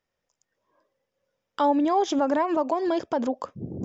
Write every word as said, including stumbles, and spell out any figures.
а у меня уже ваграм вагон моих подруг